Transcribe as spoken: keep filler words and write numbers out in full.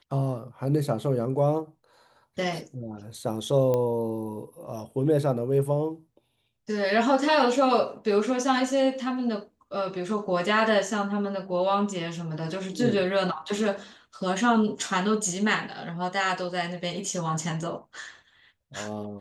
哦，还能享受阳光，对。呃，享受呃湖面上的微风。对，然后他有时候，比如说像一些他们的呃，比如说国家的，像他们的国王节什么的，就是最最嗯，热闹，就是河上船都挤满了，然后大家都在那边一起往前走。啊。